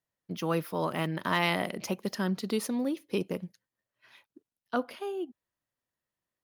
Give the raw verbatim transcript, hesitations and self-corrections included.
joyful, and I take the time to do some leaf peeping. Okay.